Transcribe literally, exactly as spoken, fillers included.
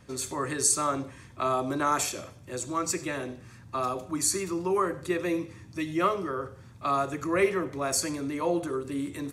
for his son uh, Manasseh, as once again uh, we see the Lord giving the younger uh, the greater blessing and the older the